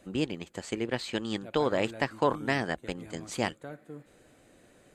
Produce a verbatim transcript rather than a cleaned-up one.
también en esta celebración y en toda esta jornada penitencial.